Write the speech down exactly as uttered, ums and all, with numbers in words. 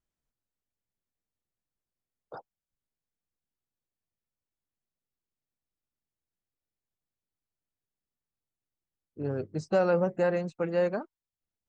ये- इसका लगभग क्या रेंज पड़ जाएगा?